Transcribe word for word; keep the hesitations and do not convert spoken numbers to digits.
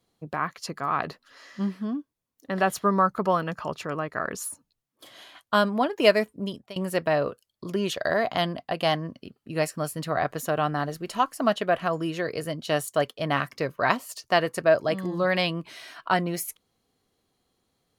back to God. Mm-hmm. And that's remarkable in a culture like ours. Um, one of the other neat things about leisure, and again, you guys can listen to our episode on that, is we talk so much about how leisure isn't just like inactive rest, that it's about like mm. learning a new skill